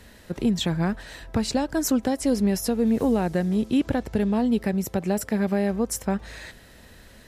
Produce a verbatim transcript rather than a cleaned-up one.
іншага, пасля кансультацыяў з мясцовымі ўладамі і прадпрымальнікамі з падляшскага ваяводства